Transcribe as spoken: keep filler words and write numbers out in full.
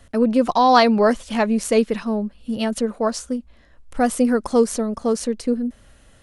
"I would give all I am worth to have you safe at home," he answered hoarsely, pressing her closer and closer to him.